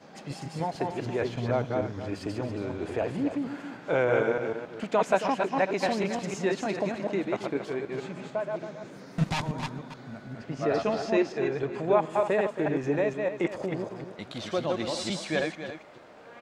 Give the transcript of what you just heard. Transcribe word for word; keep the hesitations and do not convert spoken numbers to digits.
explicitement cette délégation-là que nous essayons de, de faire vivre, euh, tout en sachant que la question de l'explicitation est compliquée, parce que euh, il ne suffit pas de l'explicitation, c'est euh, de pouvoir faire que les élèves éprouvent. Et qu'ils soient dans des situations